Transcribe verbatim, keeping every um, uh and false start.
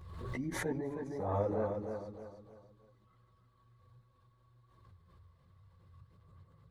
deepening silence.